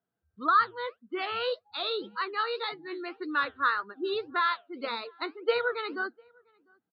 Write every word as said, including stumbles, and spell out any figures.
Vlogmas day eight. I know you guys have been missing Mike Heilman. He's back today. And today we're going to go